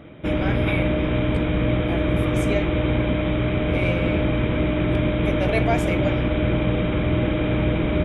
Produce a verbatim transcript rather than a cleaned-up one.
imagen artificial eh, que te repase igual.